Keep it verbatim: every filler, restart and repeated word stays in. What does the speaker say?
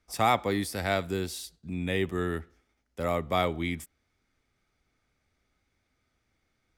top, I used to have this neighbor that I would buy weed